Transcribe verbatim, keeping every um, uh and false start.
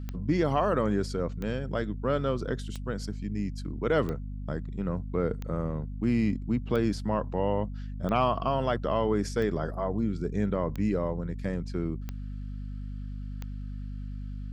be hard on yourself, man. Like run those extra sprints if you need to, whatever. Like, you know, but uh, we we played smart ball, and I, I don't like to always say like, oh, we was the end all be all when it came to